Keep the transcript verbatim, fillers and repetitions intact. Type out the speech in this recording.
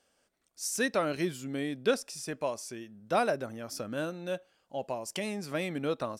C'est un résumé de ce qui s'est passé dans la dernière semaine. On passe quinze vingt minutes en